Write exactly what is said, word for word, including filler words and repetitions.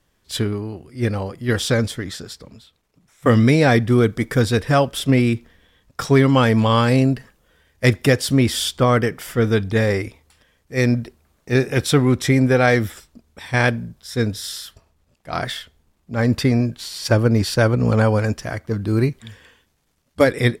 to, you know, your sensory systems. For me, I do it because it helps me clear my mind. It gets me started for the day. And it's a routine that I've had since, gosh, nineteen seventy-seven when I went into active duty. But it